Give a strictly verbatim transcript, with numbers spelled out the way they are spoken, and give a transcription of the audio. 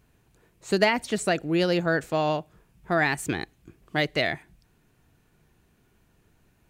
So that's just like really hurtful harassment right there.